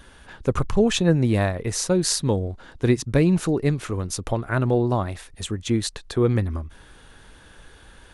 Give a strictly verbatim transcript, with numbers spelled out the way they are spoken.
The proportion in the air is so small that its baneful influence upon animal life is reduced to a minimum.